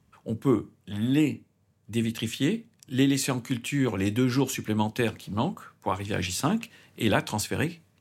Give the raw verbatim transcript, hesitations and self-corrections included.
On peut les dévitrifier, les laisser en culture les deux jours supplémentaires qui manquent pour arriver à J cinq, et là transférer